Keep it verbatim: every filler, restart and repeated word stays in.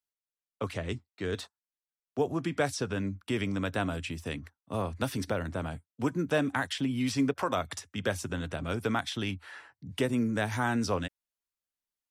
Okay, good. What would be better than giving them a demo, do you think? Oh, nothing's better than a demo. Wouldn't them actually using the product be better than a demo? Them actually getting their hands on it?